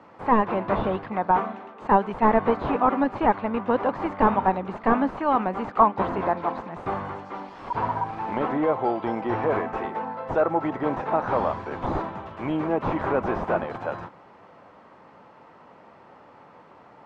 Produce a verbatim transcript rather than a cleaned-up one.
სააგენტო შეიქმნება. საუდის არაბეთში ორმოცი აქლემი ბოტოქსის გამოყენების გამო სილამაზის კონკურსიდან მოხსნეს. Media Holding-ი ჰერეთი წარმოგიდგენთ ახალ ამბებს. ნინა ჩიხრაძესთან ერთად.